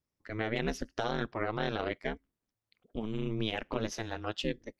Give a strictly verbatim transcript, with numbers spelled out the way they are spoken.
que me habían aceptado en el programa de la beca un miércoles en la noche, de